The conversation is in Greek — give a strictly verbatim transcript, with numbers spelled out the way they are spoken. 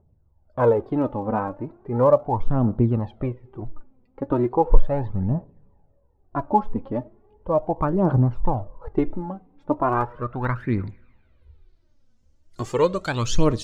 Αλλά εκείνο το βράδυ, την ώρα που ο Σαμ πήγαινε σπίτι του και το λυκόφως έσβηνε, ακούστηκε το από παλιά γνωστό χτύπημα στο παράθυρο του γραφείου. Ο Φρόντο καλωσόρισε